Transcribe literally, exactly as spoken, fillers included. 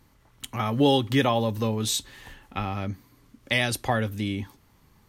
uh, we'll get all of those uh, as part of the